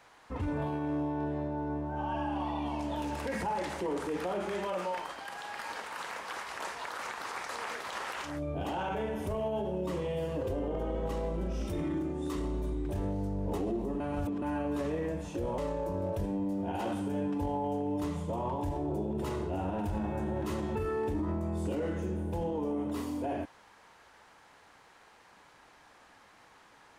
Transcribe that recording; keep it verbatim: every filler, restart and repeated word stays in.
Chris Hayes joins in, both in one more. I've been throwing horseshoes over my, my left shoulder. I've spent most all my life searching for that.